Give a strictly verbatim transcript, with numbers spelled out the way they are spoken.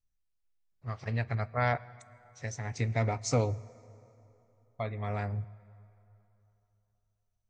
Makanya kenapa saya sangat cinta bakso kalau di Malang.